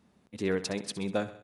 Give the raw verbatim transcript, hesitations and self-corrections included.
It irritates me though.